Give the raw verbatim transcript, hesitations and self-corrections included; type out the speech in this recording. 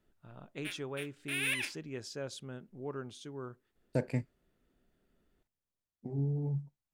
uh, H O A fee, city assessment, water and sewer. Okay. Ooh.